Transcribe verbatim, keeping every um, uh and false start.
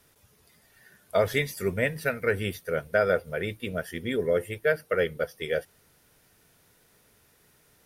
Els instruments enregistren dades marítimes i biològiques per a investigacions científiques.